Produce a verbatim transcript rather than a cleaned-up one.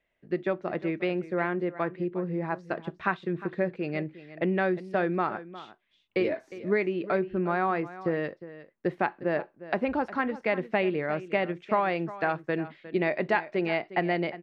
the job that I do, being surrounded by people who have such a passion for cooking and, and know so much, it's yeah. really opened my eyes to the fact that I think I was kind of scared of failure. I was scared of trying stuff and, you know, adapting it and then it